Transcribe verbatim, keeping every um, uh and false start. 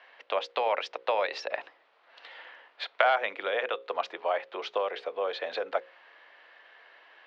tuosta storista toiseen? Päähenkilö ehdottomasti vaihtuu storista toiseen sen takia.